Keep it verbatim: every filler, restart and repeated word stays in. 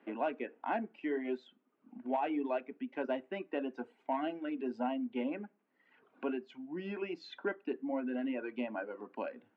you like it. I'm curious why you like it, because I think that it's a finely designed game, but it's really scripted more than any other game I've ever played.